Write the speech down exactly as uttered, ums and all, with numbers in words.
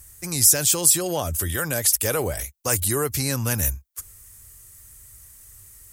Essentials you'll want for your next getaway, like European linen.